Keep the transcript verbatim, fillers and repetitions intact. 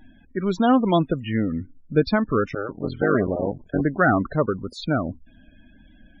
It was now the month of June. The temperature was very low, and the ground covered with snow.